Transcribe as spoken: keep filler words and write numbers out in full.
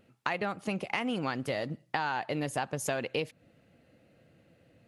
I don't think anyone did uh, in this episode. If